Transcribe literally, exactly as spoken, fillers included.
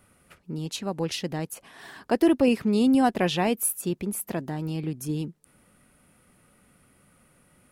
нечего больше дать, который, по их мнению, отражает степень страдания людей.